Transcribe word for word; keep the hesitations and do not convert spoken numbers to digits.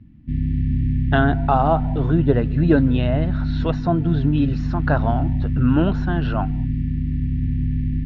un A rue de la Guyonnière, soixante-douze mille cent quarante Mont-Saint-Jean